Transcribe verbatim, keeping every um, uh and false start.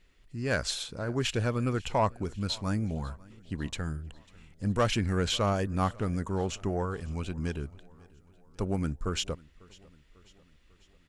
"Yes, I wish to have another talk with Miss Langmore," he returned, and brushing her aside, knocked on the girl's door and was admitted. The woman pursed up